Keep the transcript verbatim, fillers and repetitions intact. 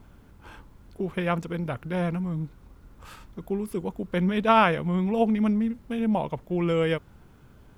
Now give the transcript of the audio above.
กูพยายามจะเป็นดักแด้นะมึงแต่กูรู้สึกว่ากูเป็นไม่ได้อะมึงโลกนี้มันไม่ไม่ได้เหมาะกับกูเลยอะ